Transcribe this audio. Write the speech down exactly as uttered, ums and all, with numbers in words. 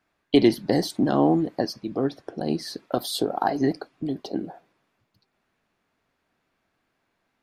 It is best known as the birthplace of Sir Isaac Newton.